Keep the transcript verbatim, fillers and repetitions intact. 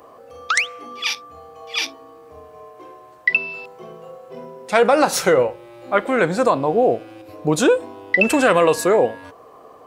잘 말랐어요. 알코올 냄새도 안 나고. 뭐지? 엄청 잘 말랐어요.